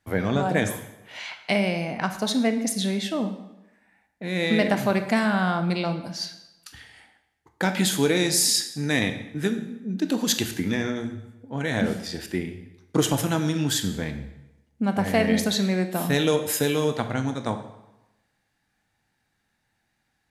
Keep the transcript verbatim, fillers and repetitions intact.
Βαίνω λατρεύω. Ε, αυτό συμβαίνει και στη ζωή σου? Ε... Μεταφορικά μιλώντας. Κάποιες φορές, ναι. Δεν, δεν το έχω σκεφτεί. Είναι ωραία ερώτηση αυτή. Προσπαθώ να μην μου συμβαίνει. Να τα φέρνεις ε, στο συνειδητό. Θέλω, θέλω τα πράγματα τα